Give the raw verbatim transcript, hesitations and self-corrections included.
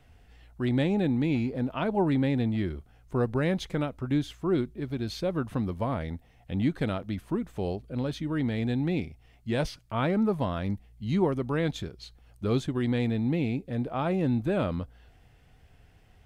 Remain in me, and I will remain in you. For a branch cannot produce fruit if it is severed from the vine, and you cannot be fruitful unless you remain in me. Yes, I am the vine, you are the branches. Those who remain in me, and I in them,